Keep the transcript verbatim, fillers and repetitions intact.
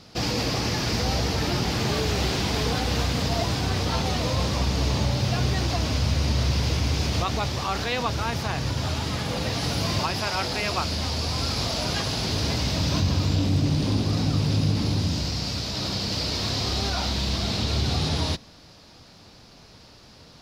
Wak wak arkaya bak Aysel. Aysel arkaya bak.